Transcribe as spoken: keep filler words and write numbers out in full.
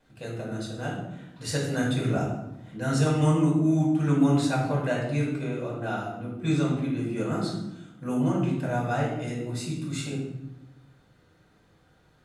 internationale de cette nature-là. Dans un monde où tout le monde s'accorde à dire qu'on a de plus en plus de violence, le monde du travail est aussi touché.